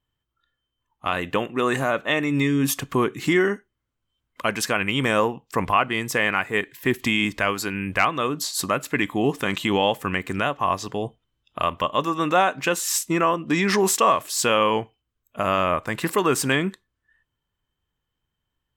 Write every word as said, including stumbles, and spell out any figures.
I don't really have any news to put here. I just got an email from Podbean saying I hit fifty thousand downloads, so that's pretty cool. Thank you all for making that possible. Uh, but other than that, just, you know, the usual stuff. So, uh, thank you for listening.